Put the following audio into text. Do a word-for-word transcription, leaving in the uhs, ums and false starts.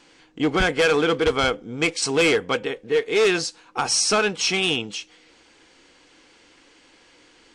you're going to get a little bit of a mixed layer. But there, there is a sudden change